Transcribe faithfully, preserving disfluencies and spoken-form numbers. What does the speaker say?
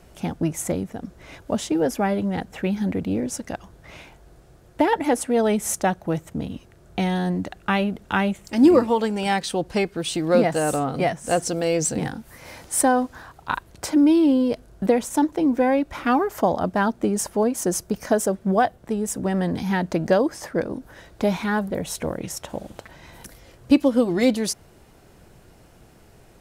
Can't we save them? Well, she was writing that three hundred years ago. That has really stuck with me. And I, I and you were holding the actual paper she wrote yes, that on. Yes. That's amazing. Yeah. So uh, to me, there's something very powerful about these voices because of what these women had to go through to have their stories told. People who read your